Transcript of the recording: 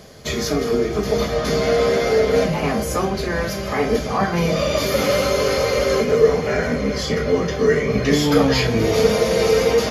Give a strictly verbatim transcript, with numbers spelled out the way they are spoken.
She's unbelievable. You have soldiers, private army. The romance would bring destruction.